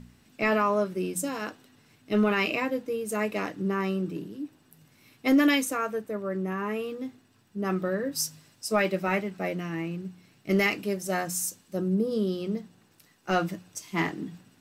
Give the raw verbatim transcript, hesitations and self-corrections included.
add all of these up, and when I added these I got ninety, and then I saw that there were nine numbers, so I divided by nine, and that gives us the mean of ten.